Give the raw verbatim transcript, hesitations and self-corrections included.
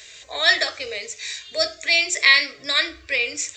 all documents, both prints and non-prints,